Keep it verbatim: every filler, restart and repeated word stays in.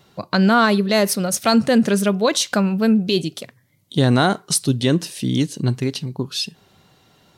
Она является у нас фронтенд-разработчиком в Embedded. И она студент ФИИТ на третьем курсе.